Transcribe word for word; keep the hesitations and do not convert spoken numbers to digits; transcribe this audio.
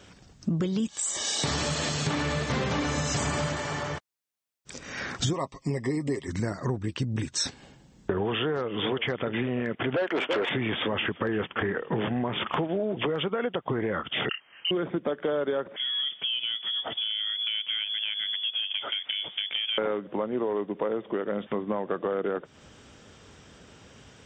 Блиц. Зураб Нагайдели для рубрики «Блиц». Уже звучат обвинения в предательстве в связи с вашей поездкой в Москву. Вы ожидали такой реакции? Если такая реакция... Я планировал эту поездку, я, конечно, знал, какая реакция.